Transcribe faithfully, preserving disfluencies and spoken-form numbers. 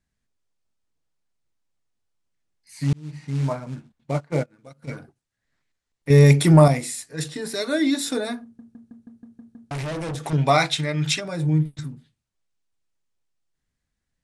Sim, sim, ma- bacana, bacana. É, que mais? Acho que era isso, né? A regra de combate, né? Não tinha mais muito.